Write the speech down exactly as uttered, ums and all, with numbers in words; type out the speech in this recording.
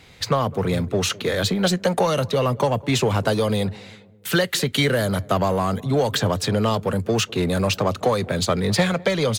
naapurien puskia. Ja siinä sitten koirat, joilla on kova pisuhätä jo, niin fleksikireenä tavallaan juoksevat sinne naapurin puskiin ja nostavat koipensa, niin sehän peli on